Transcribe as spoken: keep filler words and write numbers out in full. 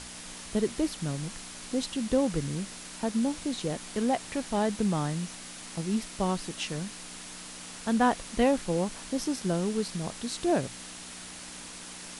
that at this moment Mister Daubeny had not as yet electrified the minds of East Barsetshire, and that therefore Missus Lowe was not disturbed.